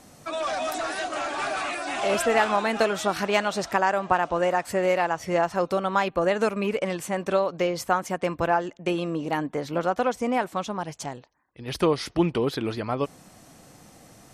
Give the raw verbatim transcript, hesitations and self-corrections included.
Este era el momento. Los saharianos escalaron para poder acceder a la ciudad autónoma y poder dormir en el centro de estancia temporal de inmigrantes. Los datos los tiene Alfonso Marechal. En estos puntos, en los llamados